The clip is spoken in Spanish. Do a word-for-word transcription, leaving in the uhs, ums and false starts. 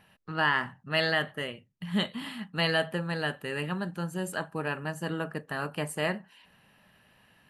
Va, me late. Me late, me late. Déjame entonces apurarme a hacer lo que tengo que hacer.